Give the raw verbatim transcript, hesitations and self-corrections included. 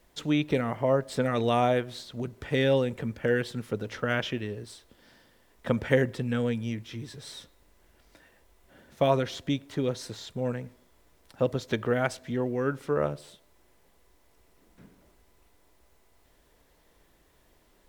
this week in our hearts and our lives would pale in comparison for the trash it is compared to knowing you, Jesus. Father, speak to us this morning. Help us to grasp your word for us.